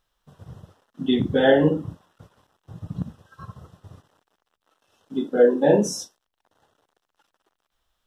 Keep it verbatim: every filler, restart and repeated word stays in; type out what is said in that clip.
depend dependence